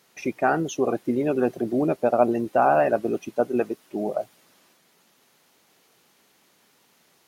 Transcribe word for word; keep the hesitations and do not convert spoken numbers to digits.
Chicane sul rettilineo delle tribune per rallentare la velocità delle vetture.